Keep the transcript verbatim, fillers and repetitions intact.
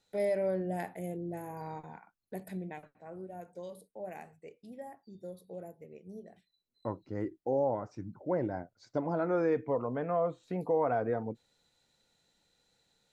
pero la, eh, la, la caminata dura dos horas de ida y dos horas de venida. Ok, oh, si juela. Estamos hablando de por lo menos cinco horas, digamos.